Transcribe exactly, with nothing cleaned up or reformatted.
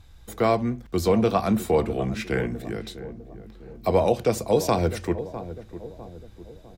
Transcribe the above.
Aufgaben besondere Anforderungen stellen wird. Aber auch das außerhalb Stuttgart